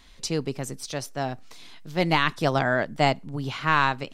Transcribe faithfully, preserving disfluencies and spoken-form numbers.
too, because it's just the vernacular that we have